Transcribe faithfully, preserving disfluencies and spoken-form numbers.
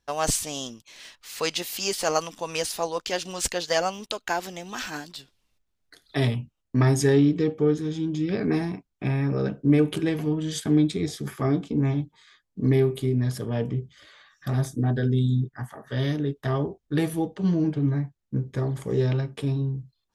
Então, assim, foi difícil. Ela no começo falou que as músicas dela não tocavam em nenhuma rádio. É, mas aí depois, hoje em dia, né, ela meio que levou justamente isso, o funk, né, meio que nessa vibe relacionada ali à favela e tal, levou pro mundo, né? Então foi ela quem